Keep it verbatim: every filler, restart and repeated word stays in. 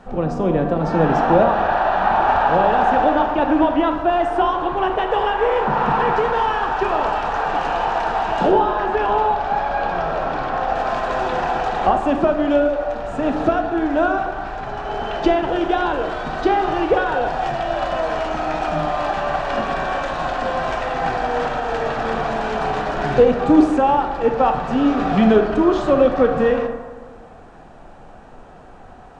Pour l'instant, il est international espoir. Ouais, là, c'est remarquablement bien fait. Centre pour la tête d'Oraville et qui marque trois à zéro. Ah, c'est fabuleux. C'est fabuleux. Quel régal. Quel régal. Et tout ça est parti d'une touche sur le côté.